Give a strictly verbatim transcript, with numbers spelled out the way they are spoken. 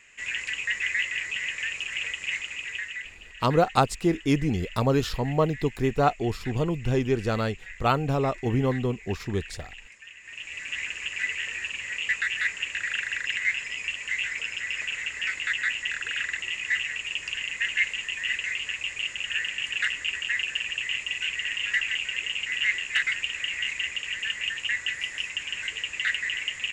আমরা আজকের এ দিনে আমাদের সম্মানিত ক্রেতা ও শুভানুধ্যায়ীদের জানাই প্রাণঢালা অভিনন্দন ও শুভেচ্ছা।